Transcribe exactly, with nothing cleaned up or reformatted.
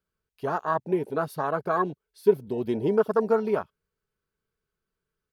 کیا آپ نے اتنا سارا کام صرف دو دن ہی میں ختم کر لیا؟